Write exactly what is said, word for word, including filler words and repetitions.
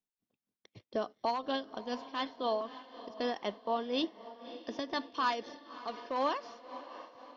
The organ of this catalog is very euphonic, and so the pipes, of course.